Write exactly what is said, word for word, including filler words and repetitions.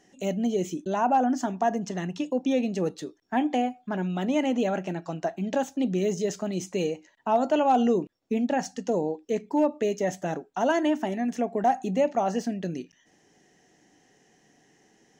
Earn చేసి లాభాలను సంపాదించడానికి ఉపయోగించవచ్చు. అంటే మనం మనీ అనేది ఎవరికైనా కొంత ఇంట్రెస్ట్ ని బేస్ చేసుకొని ఇస్తే అవతల వాళ్ళు ఇంట్రెస్ట్ తో ఎక్కువ పే చేస్తారు. అలానే ఫైనాన్స్ లో కూడా ఇదే ప్రాసెస్ ఉంటుంది.